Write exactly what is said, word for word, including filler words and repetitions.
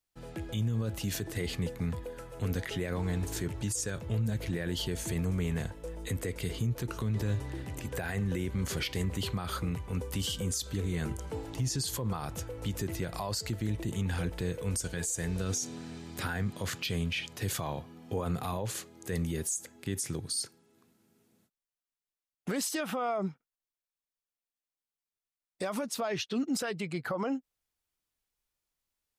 Innovative Techniken und Erklärungen für bisher unerklärliche Phänomene. Entdecke Hintergründe, die dein Leben verständlich machen und dich inspirieren. Dieses Format bietet dir ausgewählte Inhalte unseres Senders Time of Change T V. Ohren auf, denn jetzt geht's los. Wisst ihr, vor, ja, vor zwei Stunden seid ihr gekommen